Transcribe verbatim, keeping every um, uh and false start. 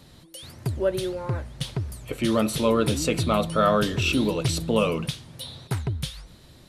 What do you want? If you run slower than six miles per hour, your shoe will explode.